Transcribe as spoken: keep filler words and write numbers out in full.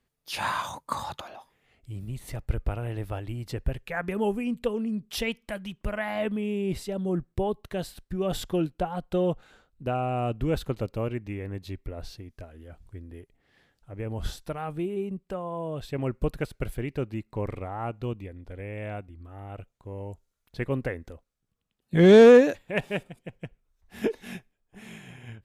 Ciao, Codolo. Inizia a preparare le valigie perché abbiamo vinto un'incetta di premi. Siamo il podcast più ascoltato da due ascoltatori di N G Plus Italia. Quindi abbiamo stravinto. Siamo il podcast preferito di Corrado, di Andrea, di Marco. Sei contento? Eh.